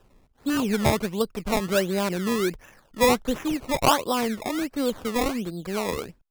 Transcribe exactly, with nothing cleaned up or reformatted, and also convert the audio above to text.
He who might have looked upon Georgiana nude, will have perceived her outlines only through a surrounding glory.